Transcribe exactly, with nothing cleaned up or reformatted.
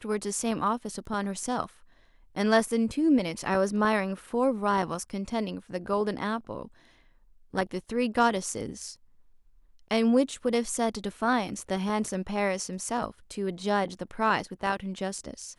towards the same office upon herself. In less than two minutes I was miring four rivals contending for the golden apple, like the three goddesses, and which would have set to defiance the handsome Paris himself to adjudge the prize without injustice.